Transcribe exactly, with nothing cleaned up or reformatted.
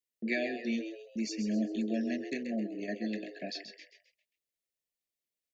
Gaudí diseñó igualmente el mobiliario de la casa.